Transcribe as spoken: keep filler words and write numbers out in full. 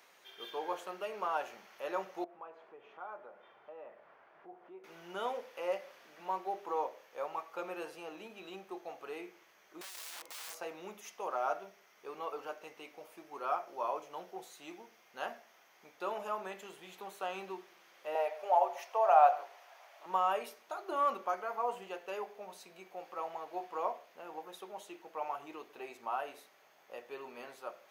Eu estou gostando da imagem. Ela é um pouco mais fechada, é, porque não é uma GoPro. É uma câmerazinha Ling Ling que eu comprei. Sai muito estourado. Eu, não, eu já tentei configurar o áudio, não consigo, né? Então realmente os vídeos estão saindo é, com áudio estourado. Mas tá dando para gravar os vídeos. Até eu conseguir comprar uma GoPro, né? Eu vou ver se eu consigo comprar uma Hero três mais, é, pelo menos